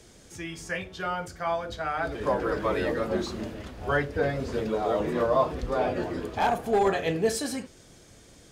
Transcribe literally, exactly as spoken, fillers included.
See Saint John's College High. The program, buddy, you're going to do some great things, and uh, we are awfully glad you're here. Out of Florida, and this is a